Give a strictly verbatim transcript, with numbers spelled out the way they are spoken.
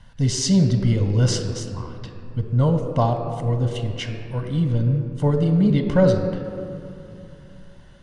They seem to be a listless lot, with no thought for the future, or even for the immediate present.